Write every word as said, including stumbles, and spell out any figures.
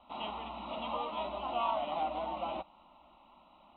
They're going to continue moving. I'm sorry.